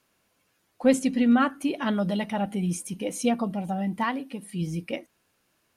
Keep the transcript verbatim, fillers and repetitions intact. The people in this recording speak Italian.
Questi primati hanno delle caratteristiche sia comportamentali che fisiche.